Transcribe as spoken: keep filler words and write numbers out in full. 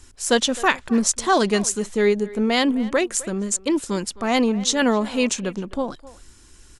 Such a fact must tell against the theory that the man who breaks them is influenced by any general hatred of Napoleon.